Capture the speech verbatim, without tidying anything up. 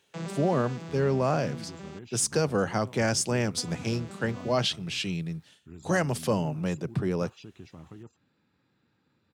form their lives. Discover how gas lamps and the hand crank washing machine and gramophone made the pre-electric